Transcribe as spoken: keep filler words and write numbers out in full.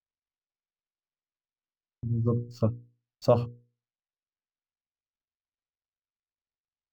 بالضبط صح، صح.